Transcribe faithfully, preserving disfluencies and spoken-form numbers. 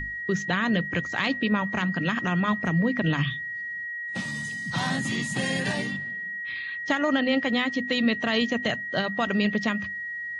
ពុស្ដានៅព្រឹកស្អែកពីម៉ោង5កន្លះដល់ម៉ោង6កន្លះចាលោកនាងកញ្ញាជាទីមេត្រីចាព័ត៌មានប្រចាំ